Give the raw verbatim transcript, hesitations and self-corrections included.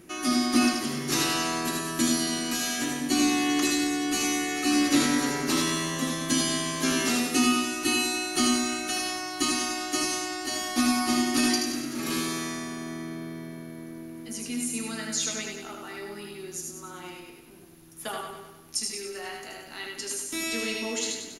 As you can see, when I'm strumming up, I only use my thumb to do that, and I'm just doing motion.